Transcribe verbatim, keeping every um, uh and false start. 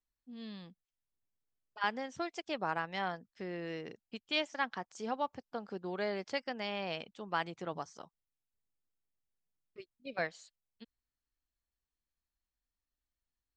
음, 나는 솔직히 말하면 그 비티에스랑 같이 협업했던 그 노래를 최근에 좀 많이 들어봤어. 그 유니버스.